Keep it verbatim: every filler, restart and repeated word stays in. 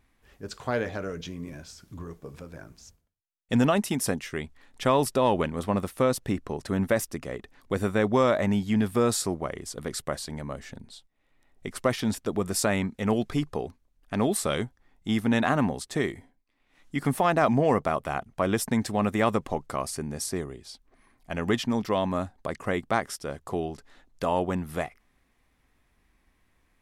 It's quite a heterogeneous group of events. In the nineteenth century, Charles Darwin was one of the first people to investigate whether there were any universal ways of expressing emotions. Expressions that were the same in all people, and also even in animals too. You can find out more about that by listening to one of the other podcasts in this series, an original drama by Craig Baxter called Darwin Vec.